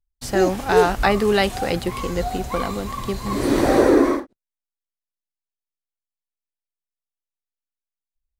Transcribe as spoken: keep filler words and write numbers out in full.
So uh, I do like to educate the people about the gibbons.